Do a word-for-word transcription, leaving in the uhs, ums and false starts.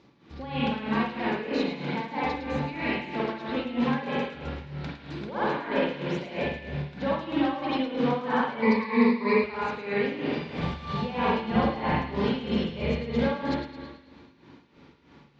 Explain why my foundation has had to experience so much pain and heartache. What heartache, you say? Don't you know that you've grown up in a time of great prosperity? Yeah, we know that. Believe me, it's been drilled